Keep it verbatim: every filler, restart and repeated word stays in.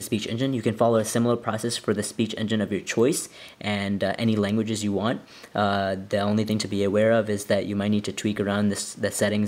speech engine. You can follow a similar process for the speech engine of your choice and uh, any languages you want. Uh, the only thing to be aware of is that you might need to tweak around this, the settings